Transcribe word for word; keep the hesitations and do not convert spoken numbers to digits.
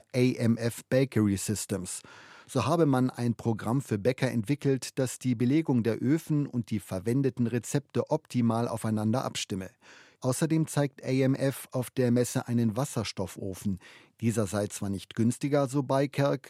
A M F Bakery Systems. So habe man ein Programm für Bäcker entwickelt, das die Belegung der Öfen und die verwendeten Rezepte optimal aufeinander abstimme. Außerdem zeigt A M F auf der Messe einen Wasserstoffofen. Dieser sei zwar nicht günstiger, so Beikerk,